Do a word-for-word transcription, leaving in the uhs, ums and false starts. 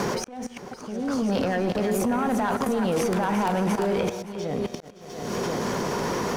clean the area, but it's not about cleaning, it's about having good adhesion.